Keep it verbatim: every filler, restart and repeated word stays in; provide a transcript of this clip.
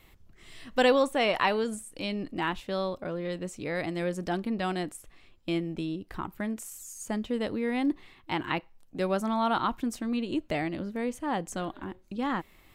But I will say, I was in Nashville earlier this year, and there was a Dunkin' Donuts in the conference center that we were in, and I there wasn't a lot of options for me to eat there, and it was very sad. So I, yeah,